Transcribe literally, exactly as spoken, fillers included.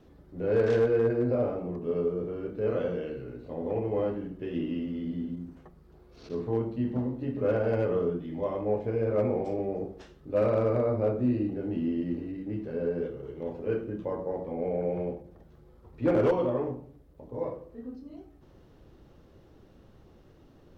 Des amours de Thérèse s'en vont loin du pays. Que faut-il pour t'y plaire? Dis-moi mon cher amant. La vie de militaire n'en ferait plus trois cantons. Puis il y en a d'autres, hein? Encore. Tu veux continuer?